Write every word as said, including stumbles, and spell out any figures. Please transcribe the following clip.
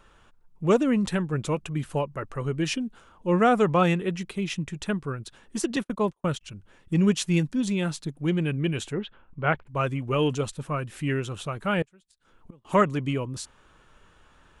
Whether intemperance ought to be fought by prohibition, or rather by an education to temperance, is a difficult question, in which the enthusiastic women and ministers, backed by the well-justified fears of psychiatrists, will hardly be on the side.